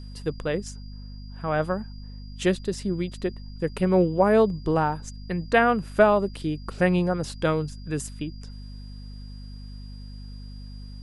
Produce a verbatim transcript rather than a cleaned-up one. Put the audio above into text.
to the place. However, just as he reached it, there came a wild blast, and down fell the key, clanging on the stones at his feet.